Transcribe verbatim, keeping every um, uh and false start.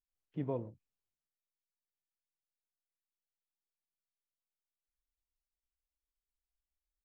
কি বলো?